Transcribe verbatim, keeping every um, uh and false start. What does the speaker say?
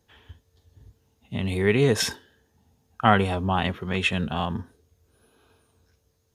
And here it is. I already have my information um,